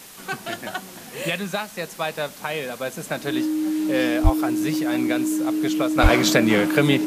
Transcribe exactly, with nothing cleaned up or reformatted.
Ja, du sagst ja zweiter Teil, aber es ist natürlich äh, auch an sich ein ganz abgeschlossener, eigenständiger Krimi.